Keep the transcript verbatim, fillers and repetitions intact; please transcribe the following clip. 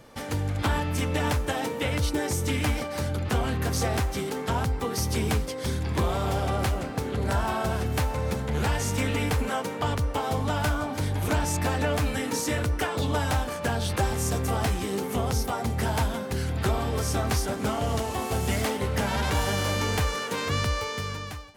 От тебя до вечности только взять и отпустить. Больно разделить напополам в раскаленных зеркалах, дождаться твоего звонка голосом с одного берега.